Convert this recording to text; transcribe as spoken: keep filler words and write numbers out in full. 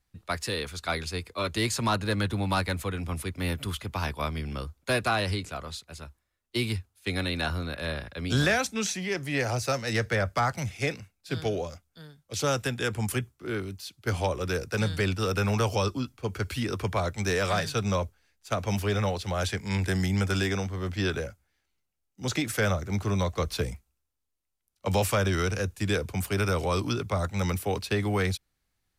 bakterieforskrækkelse, ikke? Og det er ikke så meget det der med, at du må meget gerne få den pomfrit, men du skal bare ikke røre min mad. Der, der er jeg helt klart også. Altså, ikke fingrene i nærheden af, af min. Lad os nu sige, at vi har sammen, at jeg bærer bakken hen til mm. bordet. Mm. Og så er den der pomfritbeholder der, den er mm. væltet, og der er nogen, der er røget ud på papiret på bakken der. Jeg rejser mm. den op, tager pomfritterne over til mig og siger, mm, det er mine, men der ligger nogen på papiret der. Måske fair nok, dem kunne du nok godt tage. Og hvorfor er det øvrigt, at de der pomfritter, der er røget ud af bakken, når man får takeaways,